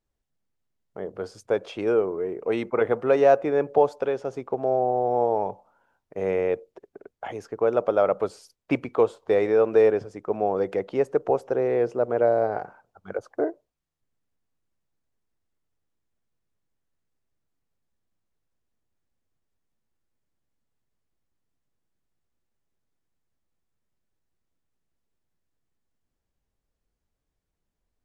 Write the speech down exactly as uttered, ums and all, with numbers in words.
Oye, pues está chido, güey. Oye, y por ejemplo, allá tienen postres así como, eh, ay, es que ¿cuál es la palabra? Pues típicos de ahí de donde eres, así como de que aquí este postre es la mera, ¿la mera qué?